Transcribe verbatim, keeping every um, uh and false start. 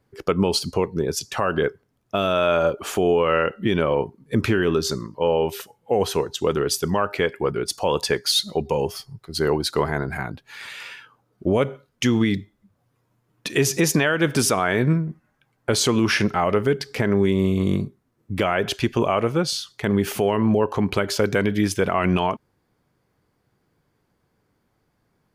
but most importantly, as a target uh, for, you know, imperialism of all sorts, whether it's the market, whether it's politics, or both, because they always go hand in hand. What do we, is, is narrative design a solution out of it? Can we guide people out of this? Can we form more complex identities that are not